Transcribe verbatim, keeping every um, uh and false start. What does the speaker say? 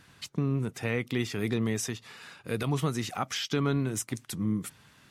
täglich, regelmäßig. Da muss man sich abstimmen. Es gibt